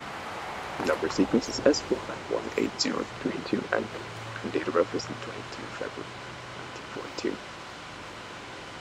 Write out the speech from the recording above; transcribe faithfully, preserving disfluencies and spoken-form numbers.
Number sequence is S four nine one eight zero three two, and date of birth is the twenty-second of February nineteen forty-two.